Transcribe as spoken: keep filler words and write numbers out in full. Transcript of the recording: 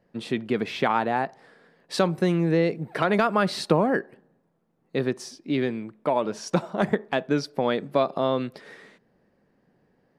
should give a shot at. Something that kind of got my start, if it's even called a start at this point. But um,